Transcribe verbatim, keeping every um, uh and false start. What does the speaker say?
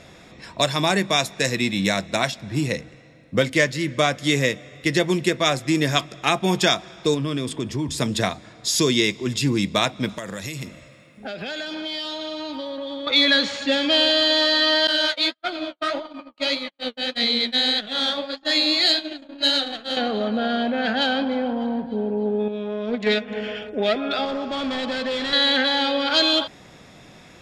और हमारे पास तहरीरी याददाश्त भी है। बल्कि अजीब बात यह है कि जब उनके पास दीन हक आ पहुंचा तो उन्होंने उसको झूठ समझा, सो ये एक उलझी हुई बात में पड़ रहे हैं।